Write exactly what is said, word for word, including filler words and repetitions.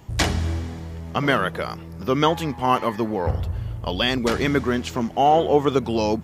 America, the melting pot of the world, a land where immigrants from all over the globe